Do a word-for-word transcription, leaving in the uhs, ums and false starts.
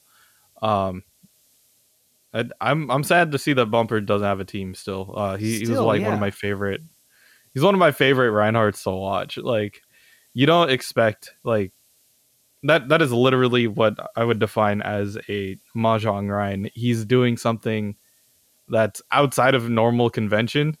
Um, I, I'm I'm sad to see that Bumper doesn't have a team still. Uh, he, still, he was like yeah. one of my favorite. He's one of my favorite Reinhardts to watch. Like, you don't expect like that. That is literally what I would define as a Mahjong Rein. He's doing something that's outside of normal convention,